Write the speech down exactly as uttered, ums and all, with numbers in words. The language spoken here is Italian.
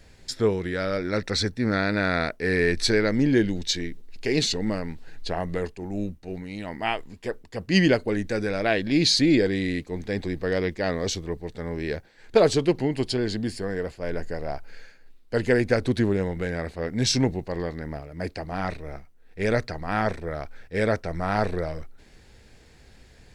storia l'altra settimana e c'era Mille Luci, che insomma c'era Bertolucci, Mino, ma capivi la qualità della Rai? Lì sì, eri contento di pagare il canone, adesso te lo portano via. Però a un certo punto c'è l'esibizione di Raffaella Carrà. Per carità, tutti vogliamo bene a Raffaella, nessuno può parlarne male, ma è Tamarra, era Tamarra, era Tamarra.